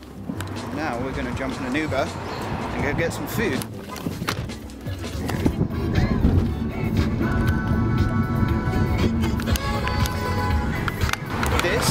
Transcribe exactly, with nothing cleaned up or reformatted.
Now we're going to jump in an Uber and go get some food. This